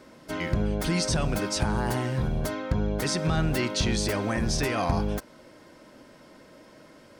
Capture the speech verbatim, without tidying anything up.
You, please tell me the time. Is it Monday, Tuesday or Wednesday or